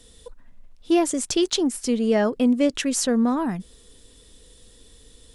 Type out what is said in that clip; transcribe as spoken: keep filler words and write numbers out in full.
He has his teaching studio in Vitry-sur-Marne.